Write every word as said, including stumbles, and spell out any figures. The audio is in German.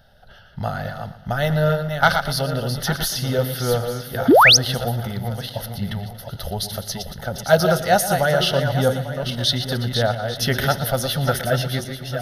mal meine acht besonderen Tipps hier für ja, Versicherungen geben, auf die du getrost verzichten kannst. Also das erste war ja schon hier die Geschichte mit der Tierkrankenversicherung. Das gleiche geht